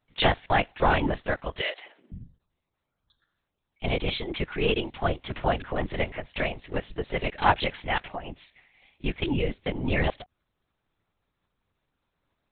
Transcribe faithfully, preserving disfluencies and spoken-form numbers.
just like drawing the circle did. In addition to creating point-to-point coincident constraints with specific object snap points, you can use the nearest